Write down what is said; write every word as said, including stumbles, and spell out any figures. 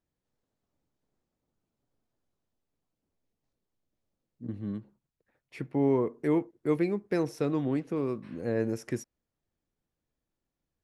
Uhum. Tipo, eu, eu venho pensando muito é, nessa questão.